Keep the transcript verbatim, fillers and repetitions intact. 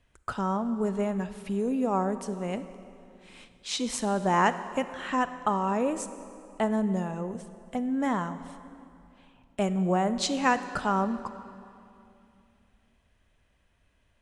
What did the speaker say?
Come within a few yards of it, she saw that it had eyes and a nose and mouth. And when she had come